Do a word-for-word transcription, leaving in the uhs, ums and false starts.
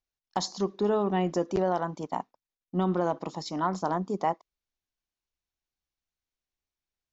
Estructura organitzativa de l'entitat: nombre de professionals de l'entitat.